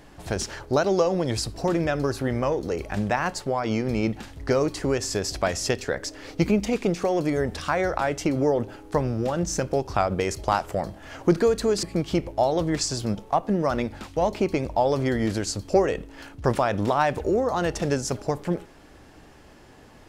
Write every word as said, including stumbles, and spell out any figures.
let alone when you're supporting members remotely, and that's why you need GoToAssist by Citrix. You can take control of your entire I T world from one simple cloud-based platform. With GoToAssist, you can keep all of your systems up and running while keeping all of your users supported, provide live or unattended support from